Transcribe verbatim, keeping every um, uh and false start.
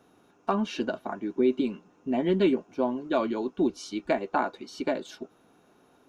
当时的法律规定，男人的泳装要由肚脐盖大腿膝盖处。